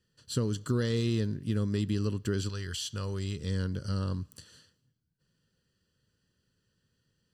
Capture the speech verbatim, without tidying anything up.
So it was gray and, you know, maybe a little drizzly or snowy. And, um,